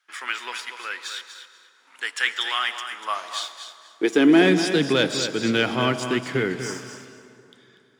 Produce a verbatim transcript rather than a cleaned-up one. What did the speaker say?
From his lofty place, they take delight in lies. With their mouths they bless, but in their hearts they curse.